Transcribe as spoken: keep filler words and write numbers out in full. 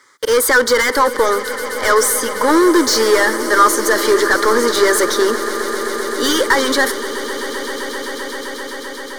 Esse é o Direto ao Ponto. É o segundo dia do nosso desafio de quatorze dias aqui. E a gente vai...